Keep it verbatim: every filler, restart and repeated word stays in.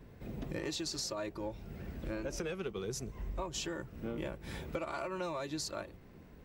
It's just a cycle. And that's inevitable, isn't it? Oh, sure. Yeah. yeah. But I, I don't know. I just I,